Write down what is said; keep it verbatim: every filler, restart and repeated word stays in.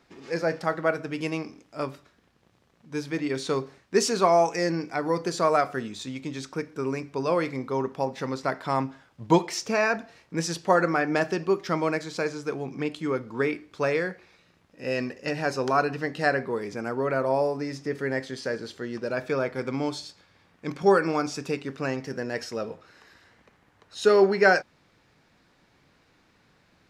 as I talked about at the beginning of this video. So this is all in, I wrote this all out for you. So you can just click the link below, or you can go to paul detrombos dot com books tab. And this is part of my method book, Trombone Exercises That Will Make You a Great Player. And it has a lot of different categories. And I wrote out all these different exercises for you that I feel like are the most important ones to take your playing to the next level. So we got